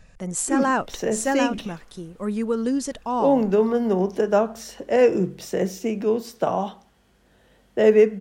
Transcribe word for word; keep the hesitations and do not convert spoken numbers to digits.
Then sell out, sell out, Marquis, or you will lose it all. Ungdommen nå til dags er oppsessig og sta. De vil